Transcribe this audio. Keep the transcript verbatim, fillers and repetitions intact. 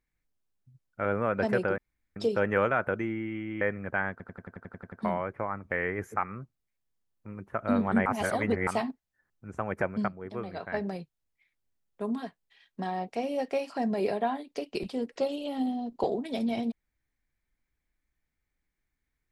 Ờ đúng rồi, đợt Và trước mày tớ cũng tớ chị. nhớ là tớ đi lên người ta Ừ. có cho ăn cái sắn. Ừ, chợ- ờ, Ừ, ngoài ừ, này gà thấy ở sớ, mình vịt thấy sắn. xong rồi chấm với Ừ, cả muối trong này vừng thì gọi phải. khoai mì. Đúng rồi. Mà cái cái khoai mì ở đó cái kiểu như cái ờ, củ nó nhỏ nhỏ